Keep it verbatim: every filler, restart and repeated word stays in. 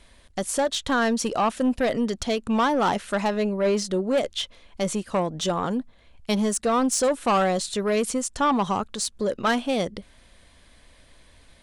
At such times he often threatened to take my life for having raised a witch, as he called John, and has gone so far as to raise his tomahawk to split my head.